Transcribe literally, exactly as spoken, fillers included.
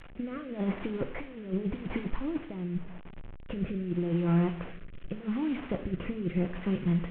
Now let's see what Courier will do to oppose them, continued Lady Aurex, in a voice that betrayed her excitement.